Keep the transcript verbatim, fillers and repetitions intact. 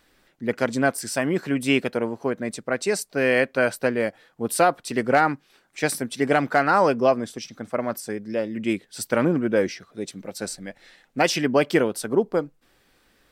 для координации самих людей, которые выходят на эти протесты. Это стали WhatsApp, Telegram, в частности, Telegram-каналы, главный источник информации для людей со стороны, наблюдающих за этими процессами. Начали блокироваться группы.